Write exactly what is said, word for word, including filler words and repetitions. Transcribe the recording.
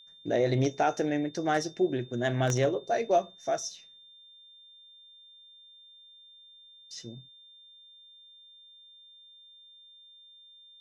Daí ia limitar também muito mais o público, né? Mas ia lotar igual, fácil. Sim.